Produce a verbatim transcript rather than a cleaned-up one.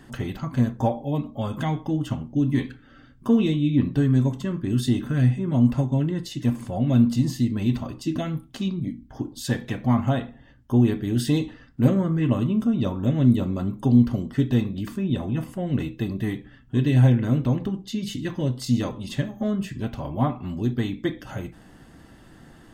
其他嘅國安外交高層官員。高野議員對美國之音表示，佢係希望透過呢一次嘅訪問展示美台之間堅如磐石嘅關係。高野表示，兩岸未來應該由兩岸人民共同決定，而非由一方嚟定奪。佢哋係兩黨都支持一個自由而且安全嘅台灣，唔會被逼係